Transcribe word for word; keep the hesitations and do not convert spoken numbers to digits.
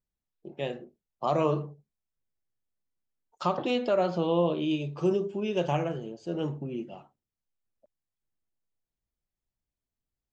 그러니까 바로 각도에 따라서 이 근육 부위가 달라져요. 쓰는 부위가.